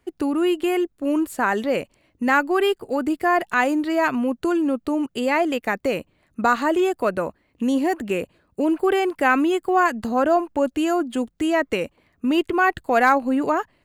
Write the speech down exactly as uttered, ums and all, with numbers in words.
ᱛᱩᱨᱩᱭᱜᱮᱞ ᱯᱩᱱ ᱥᱟᱞᱨᱮ ᱱᱟᱜᱚᱨᱤᱠ ᱚᱫᱷᱤᱠᱟᱨ ᱟᱹᱭᱤᱱ ᱨᱮᱭᱟᱜ ᱢᱩᱛᱩᱞ ᱧᱩᱛᱩᱢ ᱮᱭᱟᱭ ᱞᱮᱠᱟᱛᱮ ᱵᱟᱦᱟᱞᱤᱭᱟᱹ ᱠᱚᱫᱚ ᱱᱤᱦᱟᱹᱛ ᱜᱮ ᱩᱱᱠᱩᱨᱮᱱ ᱠᱟᱹᱢᱤᱭᱟᱹ ᱠᱚᱣᱟᱜ ᱫᱷᱚᱨᱚᱢ ᱯᱟᱹᱛᱭᱟᱹᱣ ᱡᱩᱠᱛᱤ ᱟᱛᱮ ᱢᱤᱴᱢᱟᱴ ᱠᱚᱨᱟᱣ ᱦᱩᱭᱩᱜᱼᱟ